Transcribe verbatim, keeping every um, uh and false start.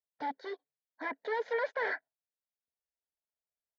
敵、発見しました。